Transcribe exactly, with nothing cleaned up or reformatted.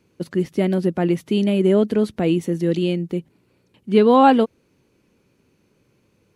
los cristianos de Palestina y de otros países de Oriente. Llevó a los